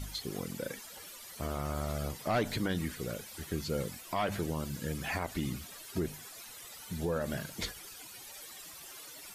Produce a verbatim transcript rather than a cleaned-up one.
So one day. Uh, I commend you for that, because uh, I, for one, am happy with where I'm at.